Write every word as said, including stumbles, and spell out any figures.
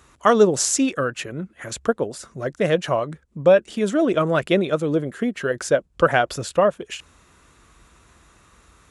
Our little sea urchin has prickles, like the hedgehog, but he is really unlike any other living creature except perhaps a starfish.